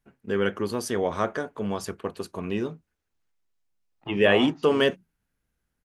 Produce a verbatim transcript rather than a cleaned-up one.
de Veracruz hacia Oaxaca, como hacia Puerto Escondido. Y de ahí Ajá, sí. tomé